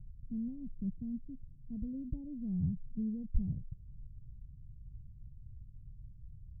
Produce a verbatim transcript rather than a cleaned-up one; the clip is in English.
And Master Francis, I believe that is all. We will part.